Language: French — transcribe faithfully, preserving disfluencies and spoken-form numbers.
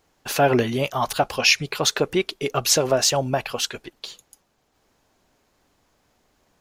Faire le lien entre approche microscopique et observation macroscopique.